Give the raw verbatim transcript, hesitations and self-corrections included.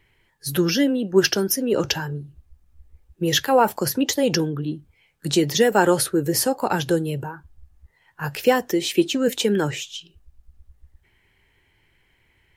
z dużymi, błyszczącymi oczami. Mieszkała w kosmicznej dżungli, gdzie drzewa rosły wysoko aż do nieba, a kwiaty świeciły w ciemności.